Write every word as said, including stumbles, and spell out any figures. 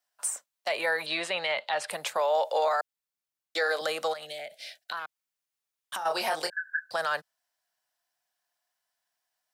that you're using it as control or you're labeling it. Um, uh, we had Lynn on